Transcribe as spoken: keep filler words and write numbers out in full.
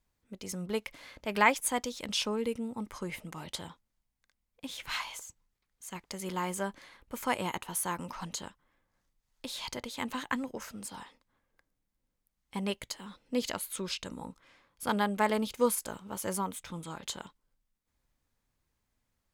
mit diesem Blick, der gleichzeitig entschuldigen und prüfen wollte. »Ich weiß«, sagte sie leise, bevor er etwas sagen konnte. »Ich hätte dich einfach anrufen sollen.« Er nickte, nicht aus Zustimmung, sondern weil er nicht wusste, was er sonst tun sollte.